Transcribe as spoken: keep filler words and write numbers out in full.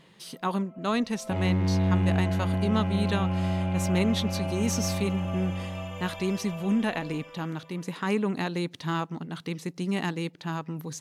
Auch im Neuen Testament haben wir einfach immer wieder, dass Menschen zu Jesus finden, nachdem sie Wunder erlebt haben, nachdem sie Heilung erlebt haben und nachdem sie Dinge erlebt haben, wo